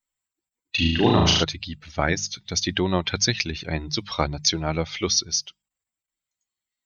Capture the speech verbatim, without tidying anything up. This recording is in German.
Die Donaustrategie beweist, dass die Donau tatsächlich ein supranationaler Fluss ist.